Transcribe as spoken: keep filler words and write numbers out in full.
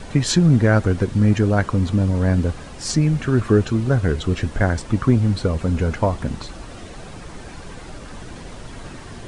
He soon gathered that Major Lackland's memoranda seemed to refer to letters which had passed between himself and Judge Hawkins.